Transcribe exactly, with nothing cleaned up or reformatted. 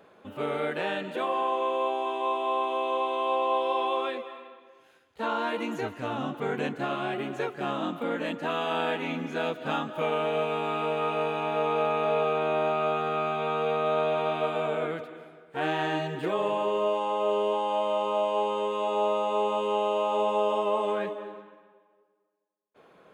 comfort and joy. Tidings of comfort and tidings of comfort and tidings of comfort and joy.